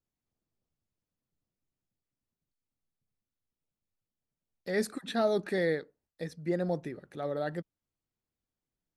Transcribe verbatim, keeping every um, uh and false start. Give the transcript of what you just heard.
He escuchado que es bien emotiva, que la verdad que